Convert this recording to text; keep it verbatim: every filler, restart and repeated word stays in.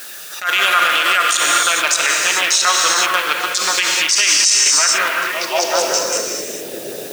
Faría la mayoría absoluta en las elecciones autonómicas del próximo veintiséis de mayo.